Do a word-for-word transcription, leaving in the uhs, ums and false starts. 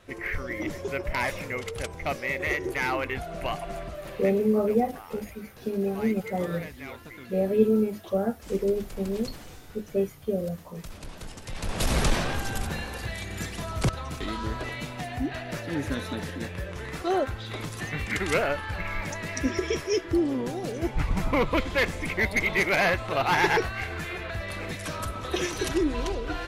the tree, the patch notes have come in, and now it is buffed. La memoria consistime metallo. Berriluneskoak iruditzen zitzaizkiolako. Oh! The Scooby-Doo ass laugh!